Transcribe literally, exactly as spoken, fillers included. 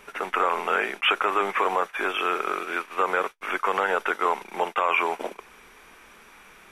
centralnej przekazał informację, że jest zamiar wykonania tego montażu